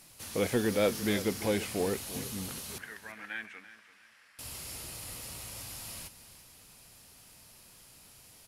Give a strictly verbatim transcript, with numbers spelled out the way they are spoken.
But I figured that would be a good place for it. To run an engine.